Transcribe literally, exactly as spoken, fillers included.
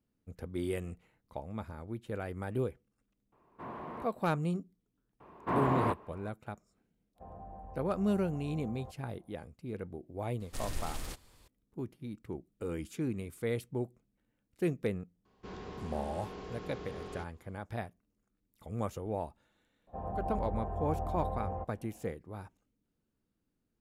ทะเบียนของมหาวิทยาลัยมาด้วยข้อความนี้ดูมีเหตุผลแล้วครับแต่ว่าเมื่อเรื่องนี้เนี่ยไม่ใช่อย่างที่ระบุไว้ในข้อความผู้ที่ถูกเอ่ยชื่อใน Facebook ซึ่งเป็นหมอและก็เป็นอาจารย์คณะแพทย์ของมศว.ก็ต้องออกมาโพสต์ข้อความปฏิเสธว่า